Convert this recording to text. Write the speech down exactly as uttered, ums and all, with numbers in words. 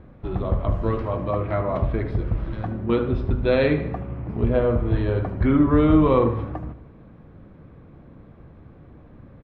I broke my boat, how do I fix it? And with us today, we have the uh, guru of